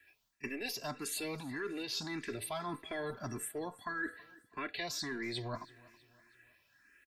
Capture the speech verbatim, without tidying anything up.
And in this episode, you're listening to the final part of the four-part podcast series where